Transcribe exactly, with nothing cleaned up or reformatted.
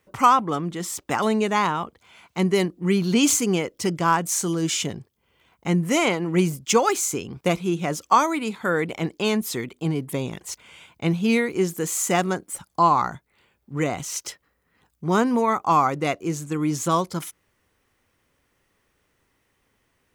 problem, just spelling it out, and then releasing it to God's solution, and then rejoicing that He has already heard and answered in advance. And here is the seventh R, rest. One more R that is the result of